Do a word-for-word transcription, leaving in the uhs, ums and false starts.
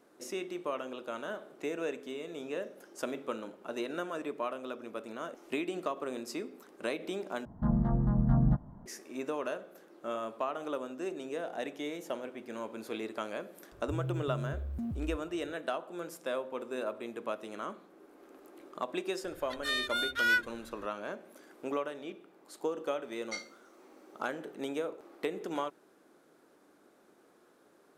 SAD பாடங்களுக்கான தேர்வு அறிக்கையை நீங்கள் சப்மிட் பண்ணணும். அது என்ன மாதிரி பாடங்கள் அப்படின்னு பார்த்தீங்கன்னா ரீடிங் காம்ப்ரிஹென்சிவ், ரைட்டிங் அண்ட் இதோட பாடங்களை வந்து நீங்கள் அறிக்கையை சமர்ப்பிக்கணும் அப்படின்னு சொல்லியிருக்காங்க. அது மட்டும் இல்லாமல் இங்கே வந்து என்ன டாக்குமெண்ட்ஸ் தேவைப்படுது அப்படின்ட்டு பார்த்தீங்கன்னா அப்ளிகேஷன் ஃபார்மை நீங்கள் கம்ப்ளீட் பண்ணியிருக்கணும்னு சொல்கிறாங்க. உங்களோட நீட் ஸ்கோர் கார்டு வேணும். அண்ட் நீங்கள் டென்த்து மார்க்